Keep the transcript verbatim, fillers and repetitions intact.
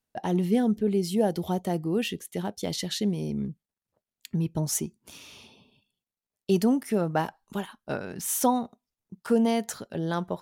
à lever un peu les yeux à droite, à gauche, et cetera, puis à chercher mes, mmh, mes pensées. Et donc, heu, bah, voilà, heu, sans connaître l'import